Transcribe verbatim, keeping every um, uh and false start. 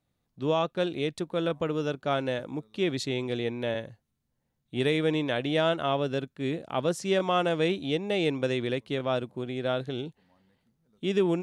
துஆக்கள் ஏற்றுக்கொள்ளப்படுவதற்கான முக்கிய விஷயங்கள் என்ன? இறைவனின் அடியான் ஆவதற்கு அவசியமானவை என்ன என்பதை விளக்கியவாறு கூறுகிறார்கள். இது உன்